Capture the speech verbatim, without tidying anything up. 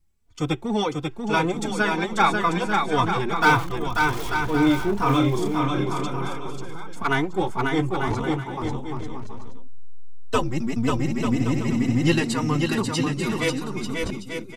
Chủ tịch Quốc hội, Chủ tịch Quốc hội là những chức danh lãnh đạo cao nhất của nước ta. ta. Hội nghị cũng thảo luận một số thảo luận phản ánh của phản ánh của phản ánh của tổng bí thư nhiệt liệt chào mừng những đồng chí